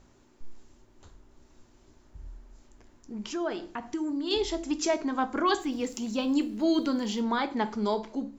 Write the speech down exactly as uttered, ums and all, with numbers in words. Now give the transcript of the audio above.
джой а ты умеешь отвечать на вопросы если я не буду нажимать на кнопку